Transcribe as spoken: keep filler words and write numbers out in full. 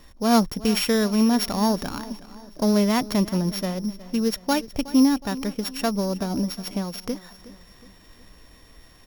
Well, to be sure, we must all die. Only that gentleman said he was quite picking up after his trouble about Missus Hale's death.